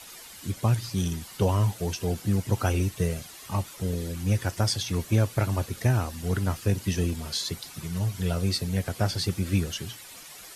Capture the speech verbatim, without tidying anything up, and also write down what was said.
υπάρχει το άγχος το οποίο προκαλείται από μια κατάσταση η οποία πραγματικά μπορεί να φέρει τη ζωή μας σε κίνδυνο, δηλαδή σε μια κατάσταση επιβίωσης.